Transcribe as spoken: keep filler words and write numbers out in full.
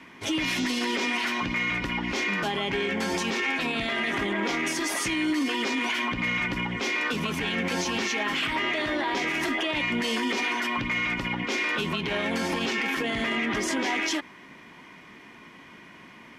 Give me, but I didn't do anything wrong, so sue me. If you think I changed your happy life, forget me. If you don't think a friend is right,